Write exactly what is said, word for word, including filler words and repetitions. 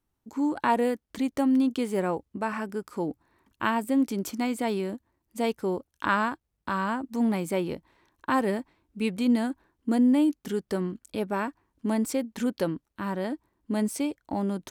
गु आरो धृतमनि गेजेराव बाहागोखौ आजों दिन्थिनाय जायो, जायखौ आ आ बुंनाय जायो, आरो बिब्दिनो मोननै ध्रुथम एबा मोनसे ध्रुथम आरो मोनसे अनुध्रुत।